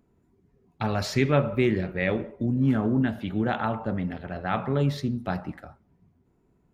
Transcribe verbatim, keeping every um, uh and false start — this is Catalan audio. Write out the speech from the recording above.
A la seva bella veu unia una figura altament agradable i simpàtica.